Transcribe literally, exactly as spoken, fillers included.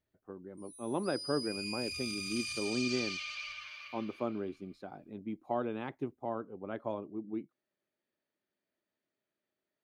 program. An alumni program, in my opinion, needs to lean in on the fundraising side and be part, an active part of what I call it. We, we